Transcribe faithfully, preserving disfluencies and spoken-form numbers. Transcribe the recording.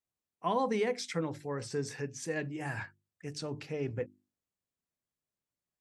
all the external forces had said, yeah, it's okay, but